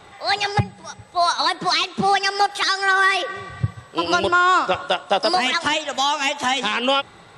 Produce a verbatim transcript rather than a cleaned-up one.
Ôi nhưng mình phụ ơi phụ anh phụ nhưng một trận rồi. Một một mò. Tập tập tập hay thay là bó hay thay. À nó